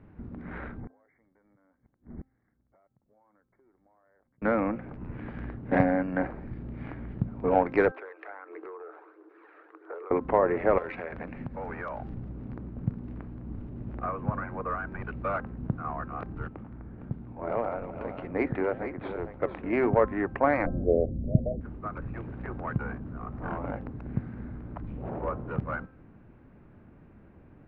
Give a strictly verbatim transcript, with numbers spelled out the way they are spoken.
Washington uh, about one or two tomorrow afternoon, and uh, we want to get up there in time to go to that little party Heller's having. Oh, yeah. I was wondering whether I made it back now or not, sir. Well, I don't think you need to. I think it's uh, up to you. What are your plans? Uh, Just spend a few, few more days. You know. All right. What if I'm